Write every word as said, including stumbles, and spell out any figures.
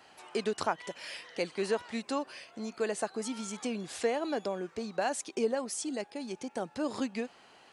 et de tracts. Quelques heures plus tôt, Nicolas Sarkozy visitait une ferme dans le Pays Basque et là aussi l'accueil était un peu rugueux.